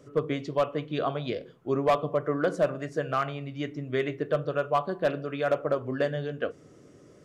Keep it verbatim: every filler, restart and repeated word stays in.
பேச்சுவார்த்தைக்கு அமைய உருவாக்கப்பட்டுள்ள சர்வதேச நாணய நிதியத்தின் வேலை திட்டம் தொடர்பாக கலந்துரையாடப்பட உள்ளன என்றும்